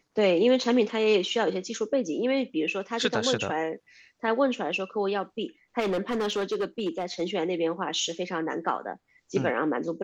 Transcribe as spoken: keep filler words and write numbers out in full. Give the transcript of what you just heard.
对，因为产品它也需要有些技术背景，因为比如说他是的，就算是的，问出来，他问出来说客户要 B，他也能判断说这个 B 在程序员那边的话是非常难搞的，基本嗯。上满足不